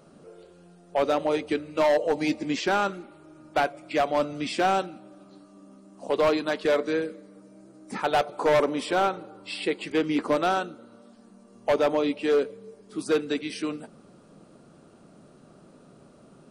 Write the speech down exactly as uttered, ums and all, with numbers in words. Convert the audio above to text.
آدمایی که ناامید میشن، بدگمان میشن، خدای نکرده طلبکار میشن، شکوه میکنن، آدمایی که تو زندگیشون